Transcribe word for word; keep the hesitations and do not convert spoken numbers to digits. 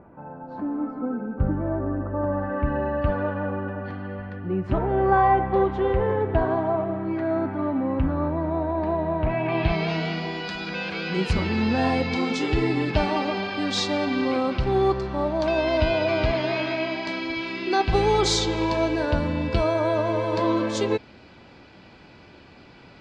青春的天空，你从来不知道有多么浓，你从来不知道有什么不同，那不是我能够去